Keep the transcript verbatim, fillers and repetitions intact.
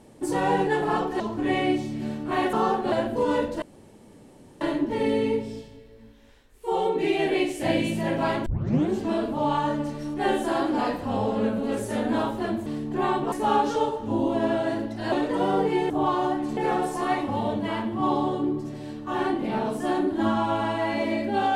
Söhne habt auch mich, als Orgel wurden dich. Von mir ich seh's der Wein, und bewahrt, der Sonnleib Kohle wurzeln auf dem Traum, was war schon gut, und all ihr Wort, der sein Hund am Mund, an Elsen Leib.